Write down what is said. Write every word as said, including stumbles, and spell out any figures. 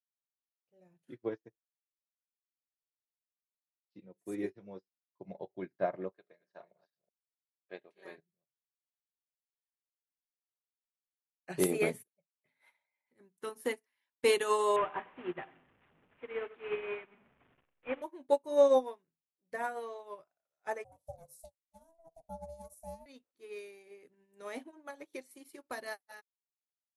Claro. si fuese, si no Sí, pudiésemos como ocultar lo que pensamos, ¿no? Pero claro. pues, eh, Así bueno, es. Entonces, pero así, da- creo que hemos un poco dado a la y que no es un mal ejercicio para